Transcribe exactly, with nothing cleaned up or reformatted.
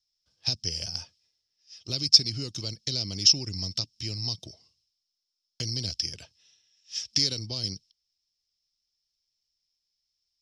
Häpeää. Lävitseni hyökyvän elämäni suurimman tappion maku. En minä tiedä. Tiedän vain,